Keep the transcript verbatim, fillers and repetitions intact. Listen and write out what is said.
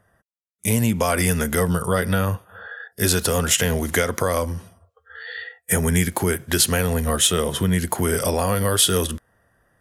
anybody in the government right now is it to understand we've got a problem and we need to quit dismantling ourselves. We need to quit allowing ourselves to